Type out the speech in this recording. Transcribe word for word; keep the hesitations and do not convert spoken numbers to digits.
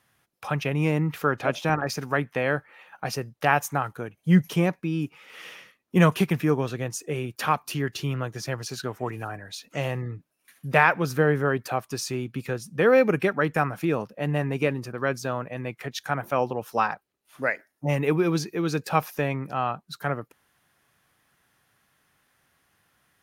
punch any in for a touchdown. I said right there, I said, that's not good. You can't be, you know, kicking field goals against a top tier team like the San Francisco forty-niners. And that was very, very tough to see because they're able to get right down the field and then they get into the red zone and they just kind of fell a little flat. Right. And it, it was, it was a tough thing. Uh, it was kind of a